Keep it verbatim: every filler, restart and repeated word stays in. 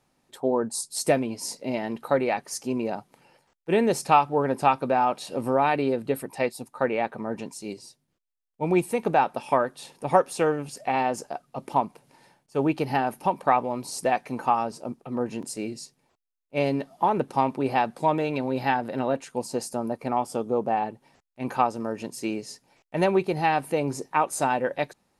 towards STEMIs and cardiac ischemia. But in this talk, we're going to talk about a variety of different types of cardiac emergencies. When we think about the heart, the heart serves as a pump. So we can have pump problems that can cause emergencies. And on the pump, we have plumbing and we have an electrical system that can also go bad and cause emergencies. And then we can have things outside or ex